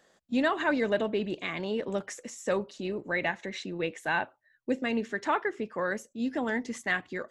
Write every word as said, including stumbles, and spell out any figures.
You know how your little baby Annie looks so cute right after she wakes up? With my new photography course, you can learn to snap your